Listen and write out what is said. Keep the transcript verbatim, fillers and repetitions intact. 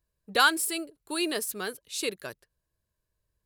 Dancing کوٗیٖنس منٛز شرکت۔